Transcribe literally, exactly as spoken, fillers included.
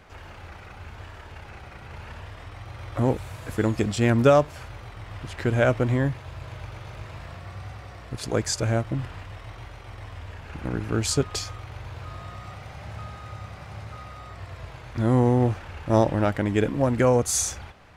Oh, if we don't get jammed up, which could happen here, which likes to happen. I'm gonna reverse it. No, well, we're not gonna get it in one go. Let's